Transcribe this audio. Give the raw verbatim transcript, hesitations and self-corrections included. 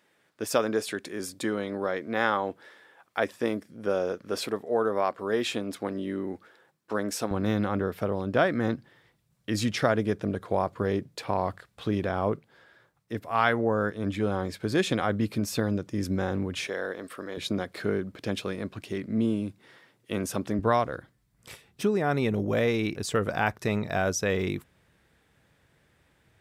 the Southern District is doing right now, I think the the sort of order of operations when you bring someone in under a federal indictment is you try to get them to cooperate, talk, plead out. If I were in Giuliani's position, I'd be concerned that these men would share information that could potentially implicate me in something broader. Giuliani, in a way, is sort of acting as a